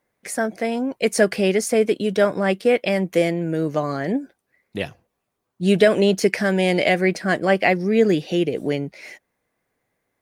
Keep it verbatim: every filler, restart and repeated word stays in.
something, it's okay to say that you don't like it and then move on. Yeah. You don't need to come in every time. Like, I really hate it when